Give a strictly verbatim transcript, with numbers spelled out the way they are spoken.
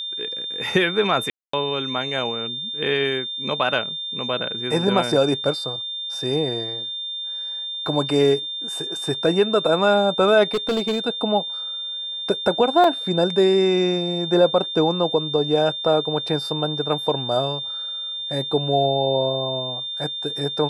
eh, es demasiado el manga, weón. Eh, no para, no para. Sí, ese Es tema es- demasiado disperso. Sí. Como que se, se está yendo tan a, tan a que esto ligerito es como. ¿Te, te acuerdas al final de, de la parte uno cuando ya estaba como Chainsaw Man ya transformado? Eh, como este, este